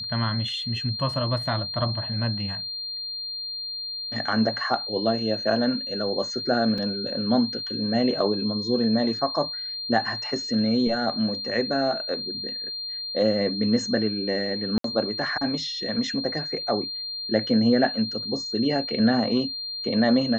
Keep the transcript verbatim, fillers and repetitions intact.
المجتمع مش مش مقتصرة بس على التربح المادي يعني. عندك حق والله، هي فعلا لو بصيت لها من ال- المنطق المالي او المنظور المالي فقط، لا هتحس ان هي متعبة ب- ب- آه، بالنسبة لل- للمصدر بتاعها، مش مش متكافئ قوي. لكن هي لا، انت تبص ليها كأنها ايه، كأنها مهنة